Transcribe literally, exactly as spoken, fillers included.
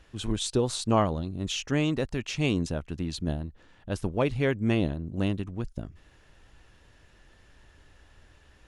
were still snarling and strained at their chains after these men as the white-haired man landed with them.